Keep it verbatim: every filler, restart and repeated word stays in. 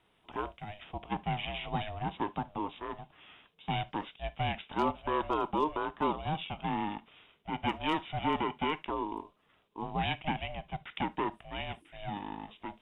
Peut-être qu'il faudrait pas juste jouer là, ça n'a pas de bon sens, là. C'est parce qu'il était extraordinairement bon, mais encore là, sur euh, la dernière fusion d'attaque, on, on voyait que la ligne était plus capable de tenir, puis euh, c'était